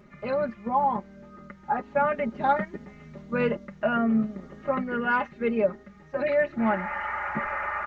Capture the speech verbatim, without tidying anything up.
It was wrong. I found a ton with um from the last video. So here's one.